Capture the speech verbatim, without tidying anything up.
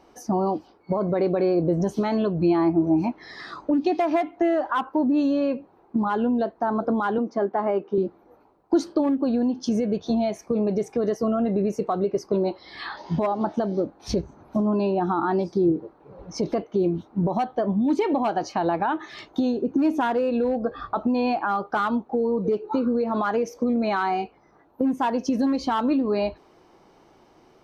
बहुत बड़े बड़े बिजनेसमैन लोग भी आए हुए हैं, उनके तहत आपको भी ये मालूम लगता मतलब मालूम चलता है कि कुछ तो उनको यूनिक चीज़ें दिखी हैं स्कूल में, जिसकी वजह से उन्होंने बीबीसी पब्लिक स्कूल में मतलब उन्होंने यहाँ आने की शिरकत की। बहुत मुझे बहुत अच्छा लगा कि इतने सारे लोग अपने आ, काम को देखते हुए हमारे स्कूल में आए, इन सारी चीज़ों में शामिल हुए।